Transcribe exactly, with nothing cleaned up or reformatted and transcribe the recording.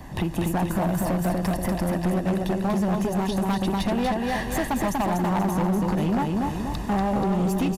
Pritisak svoj doktor to je bio veliki poziv, ti znaš što znači ćelija. Sve sam poslala nalaz za Ukrajinu u investiciju.